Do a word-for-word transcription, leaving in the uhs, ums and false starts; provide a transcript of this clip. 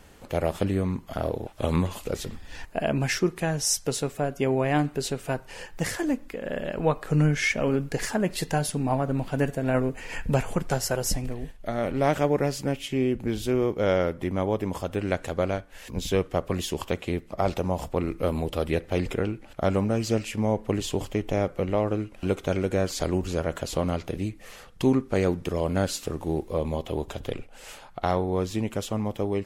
تراخلیوم او مخ قسم مشهور کس په صفت یا ویان په صفت د خلک وکنش او د خلک چې تاسو مواد مخدر ته لاړو برخورد تاسو سره څنګه وو؟ لا غوړ نه چې زه د مواد مخدر له کبله زه په پولیس وخت کې الته ما خپل معتادیت پیل کړل. لومړی ځل چې ما پولیس وخت ته لاړل لږ تر لږه څلور زره کسان الته دي، ټول په یو درانه سترګو ما ته وکتل او ځینې کسان ما ته وویل